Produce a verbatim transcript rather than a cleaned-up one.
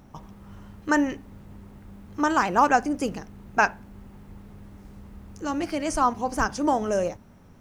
มันมันหลายรอบแล้วจริงๆอะแบบเราไม่เคยได้ซ้อมครบสามชั่วโมงเลยอะ